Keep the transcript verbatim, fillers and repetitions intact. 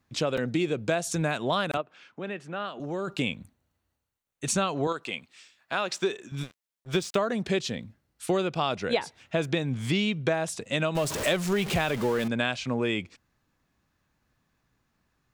each other and be the best in that lineup when it's not working. It's not working. Alex, the the, the starting pitching for the Padres yeah. has been the best in almost every category in the National League